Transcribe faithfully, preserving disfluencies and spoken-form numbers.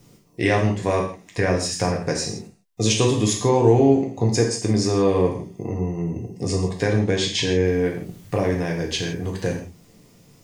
явно това трябва да си стане песен. Защото доскоро концепцията ми за, за Ноктърн беше, че прави най-вече Ноктърн.